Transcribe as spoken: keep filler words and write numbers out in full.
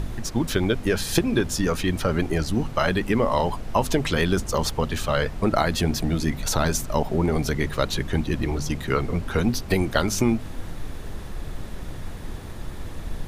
gut findet. Ihr findet sie auf jeden Fall, wenn ihr sucht, beide immer auch auf den Playlists auf Spotify und iTunes Music. Das heißt, auch ohne unser Gequatsche könnt ihr die Musik hören und könnt den ganzen